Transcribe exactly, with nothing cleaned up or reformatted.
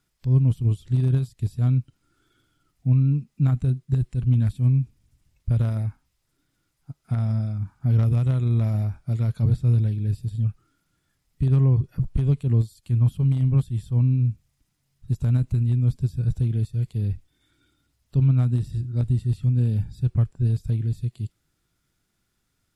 todos nuestros líderes que sean una de- determinación para a, agradar a la, a la cabeza de la iglesia, Señor. Pido, lo, pido que los que no son miembros y son están atendiendo este, esta iglesia, que tomen la, la decisión de ser parte de esta iglesia, que